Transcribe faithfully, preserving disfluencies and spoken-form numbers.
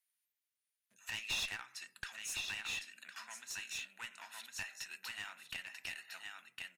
They shouted consolation, and promising went off back to the town again to get a town again.